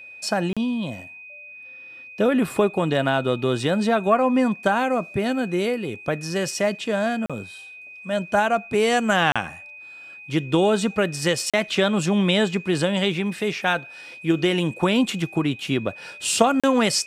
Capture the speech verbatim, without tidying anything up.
essa linha. Então ele foi condenado a doze anos e agora aumentaram a pena dele para dezessete anos. Aumentaram a pena de doze para dezessete anos e um mês de prisão em regime fechado. E o delinquente de Curitiba só não está